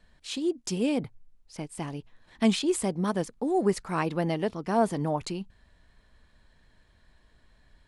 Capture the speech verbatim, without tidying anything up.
"She did," said Sally, "and she said mothers always cried when their little girls are naughty."